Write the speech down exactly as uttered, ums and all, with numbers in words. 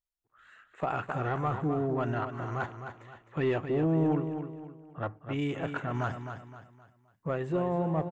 فأكرمه ونعمه فيقول ربي أكرمن. وإذا ما